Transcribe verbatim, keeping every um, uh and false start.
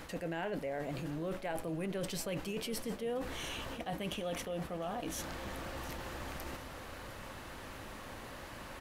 took him out of there, and he looked out the windows just like Dietz used to do. I think he likes going for rides.